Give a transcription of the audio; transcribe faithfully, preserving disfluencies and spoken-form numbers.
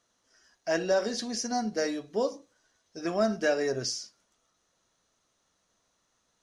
Allaɣ-is wissen anda yewweḍ d wanda ires.